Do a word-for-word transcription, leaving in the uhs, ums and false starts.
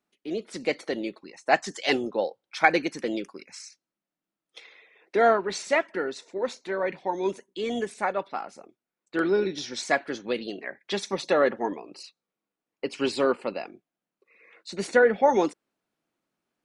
It needs to get to the nucleus. That's its end goal. Try to get to the nucleus. There are receptors for steroid hormones in the cytoplasm. They're literally just receptors waiting there, just for steroid hormones. It's reserved for them. So the steroid hormones